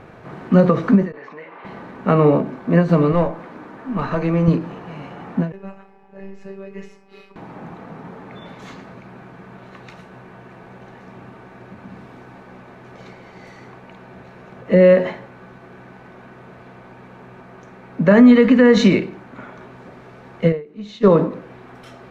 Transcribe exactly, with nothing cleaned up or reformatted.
など含めてですね、あの皆様の、まあ、励みになれば幸いです。えー、第二歴代史、えー、一章